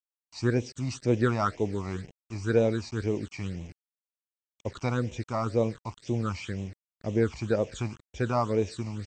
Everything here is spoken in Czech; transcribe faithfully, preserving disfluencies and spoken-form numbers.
Svědectví stvrdil Jákobovi, Izraeli svěřil učení, o kterém přikázal otcům našim, aby je předávali synům